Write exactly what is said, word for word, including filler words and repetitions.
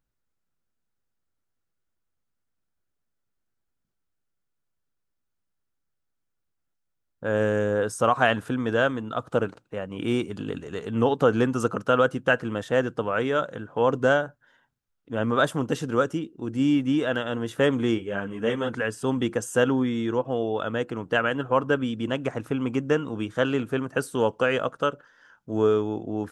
آه، الصراحة يعني الفيلم ده من أكتر ال- يعني إيه ال- ال- ال- النقطة اللي أنت ذكرتها دلوقتي بتاعت المشاهد الطبيعية، الحوار ده يعني ما بقاش منتشر دلوقتي. ودي دي أنا أنا مش فاهم ليه، يعني دايما تحسهم بيكسلوا يروحوا أماكن وبتاع، مع إن الحوار ده بي- بينجح الفيلم جدا وبيخلي الفيلم تحسه واقعي أكتر. و... و...